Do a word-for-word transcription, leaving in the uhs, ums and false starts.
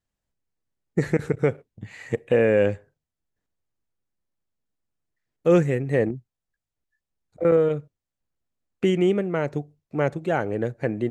เออเออเห็นเห็นเออปีนี้มันมาทุกมาทุกอย่างเลยนะแผ่นดิน